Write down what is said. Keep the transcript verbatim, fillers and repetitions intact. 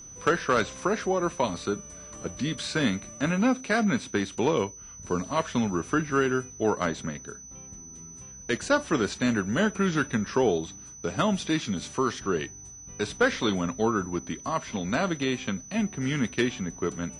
pressurized freshwater faucet, a deep sink, and enough cabinet space below for an optional refrigerator or ice maker. Except for the standard MarCruiser controls, the helm station is first rate, especially when ordered with the optional navigation and communication equipment